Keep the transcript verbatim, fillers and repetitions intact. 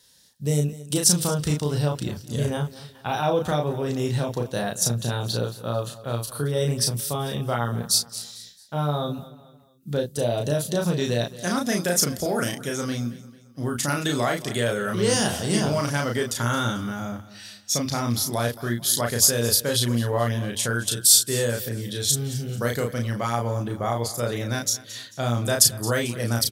then get some fun people to help you. Yeah. You know, I, I would probably need help with that sometimes of of, of creating some fun environments. Um, but uh, def, definitely do that. And I think that's important because, I mean, we're trying to do life together. I mean, yeah, yeah. people want to have a good time. Uh, sometimes life groups, like I said, especially when you're walking into a church, it's stiff and you just mm-hmm. break open your Bible and do Bible study. And that's um, that's great and that's